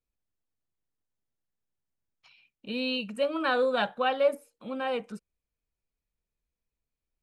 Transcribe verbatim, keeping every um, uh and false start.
Y tengo una duda, ¿cuál es una de tus